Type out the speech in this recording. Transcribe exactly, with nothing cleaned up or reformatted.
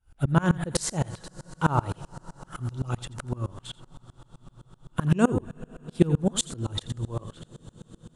A man had said, I am the light of the world. And lo, here was the light of the world.